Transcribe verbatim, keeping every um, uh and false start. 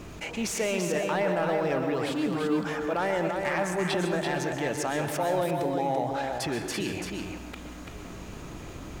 He's saying that I am not only a real Hebrew, but I am as legitimate as it gets. I am following the law to a T.